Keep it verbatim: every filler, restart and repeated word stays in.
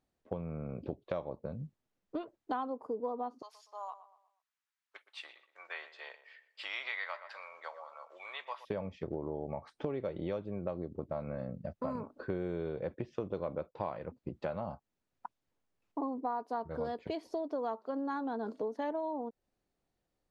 본 독자거든. 응? 나도 그거 봤었어. 그치. 근데 이제 기계계계 같은 경우는 옴니버스 형식으로 막 스토리가 이어진다기보다는 약간 응. 그 에피소드가 몇 화 이렇게 있잖아. 어, 맞아. 그 그래가지고 에피소드가 끝나면은 또 새로운